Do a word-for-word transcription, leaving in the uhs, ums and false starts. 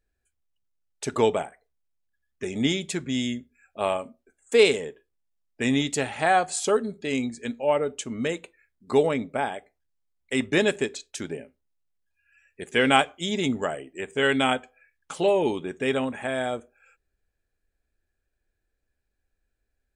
to go back. They need to be uh, fed. They need to have certain things in order to make going back a benefit to them. If they're not eating right, if they're not clothed, if they don't have